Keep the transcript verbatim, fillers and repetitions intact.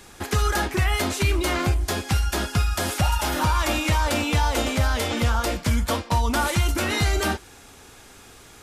która kręci mnie. Aj, aj, aj, aj, aj, tylko ona jedyna.